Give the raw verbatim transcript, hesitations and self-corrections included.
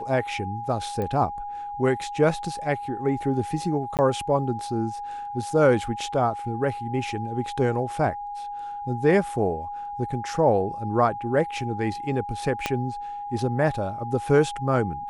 action thus set up works just as accurately through the physical correspondences as those which start from the recognition of external facts, and therefore the control and right direction of these inner perceptions is a matter of the first moment.